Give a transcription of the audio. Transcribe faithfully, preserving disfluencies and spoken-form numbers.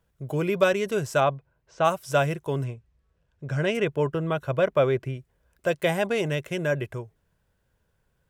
गोलीबारीअ जो हिसाबु साफ़ ज़ाहिरु कोन्हे, घणई रिपोर्टुनि मां ख़बर पवे थी त कंहिं बि इन खे न ॾिठो।